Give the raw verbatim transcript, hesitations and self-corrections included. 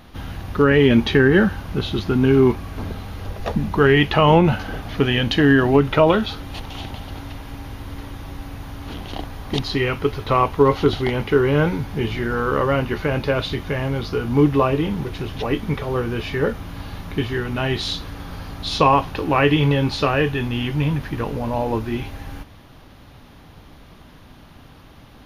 gray interior. This is the new gray tone for the interior wood colors. You can see up at the top roof as we enter in is your around your Fantastic Fan is the mood lighting, which is white in color this year. Gives you a nice soft lighting inside in the evening if you don't want all of the